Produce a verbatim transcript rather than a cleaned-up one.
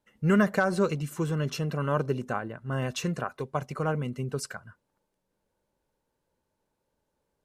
Non a caso è diffuso nel centro-nord dell'Italia, ma è accentrato particolarmente in Toscana.